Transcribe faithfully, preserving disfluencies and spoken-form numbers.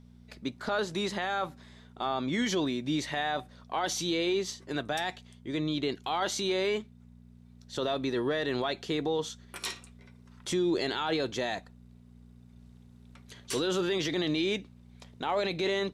Because these have, um, usually these have R C As in the back, you're going to need an R C A, so that would be the red and white cables, to an audio jack. So those are the things you're going to need. Now we're going to get